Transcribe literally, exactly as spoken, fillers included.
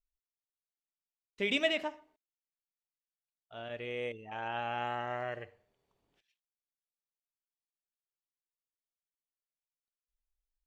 Three D में देखा? अरे यार।